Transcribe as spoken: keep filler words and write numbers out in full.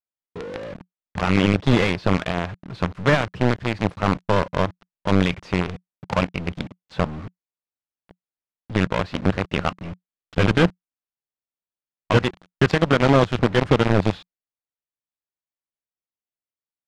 brænde energi af, som er som forværrer klimakrisen, frem for at omlægge til grøn energi, som hjælper os i den rigtige retning. Er det det? Jeg, jeg tænker blandt andet også, hvis man gennemfører den her, så